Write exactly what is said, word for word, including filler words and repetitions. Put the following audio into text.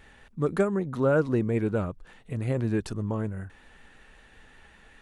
Montgomery gladly made it up and handed it to the miner.